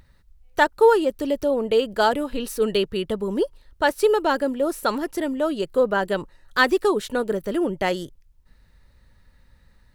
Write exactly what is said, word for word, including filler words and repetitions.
తక్కువ ఎత్తులతో ఉండే గారో హిల్స్ ఉండే పీఠభూమి, పశ్చిమ భాగంలో సంవత్సరంలో ఎక్కువ భాగం అధిక ఉష్ణోగ్రతలు ఉంటాయి.